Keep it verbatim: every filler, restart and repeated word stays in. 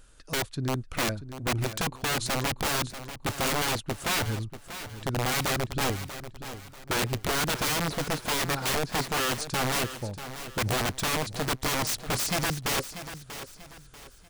afternoon prayer when he took horse and rode with the arrows before him to the Maidan plain, where he played at arms with his father and his lords till nightfall, when he returned to the place preceded by